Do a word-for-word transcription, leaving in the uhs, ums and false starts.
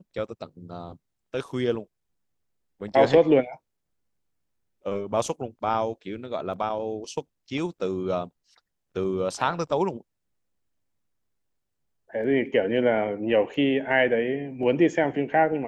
chơi tới tận uh, tới khuya luôn vẫn chưa bao hết. Suất luôn á? Ừ, bao suất luôn, bao kiểu nó gọi là bao suất chiếu từ uh, từ sáng tới tối luôn. Thế thì kiểu như là nhiều khi ai đấy muốn đi xem phim khác nhưng mà